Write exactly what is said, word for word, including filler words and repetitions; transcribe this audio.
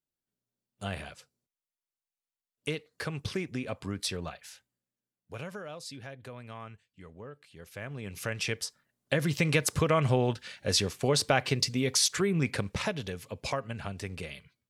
I have. It completely uproots your life. Whatever else you had going on, your work, your family, and friendships, everything gets put on hold as you're forced back into the extremely competitive apartment hunting game.